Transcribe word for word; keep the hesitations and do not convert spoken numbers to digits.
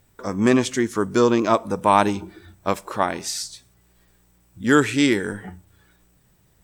of ministry for building up the body of Christ. You're here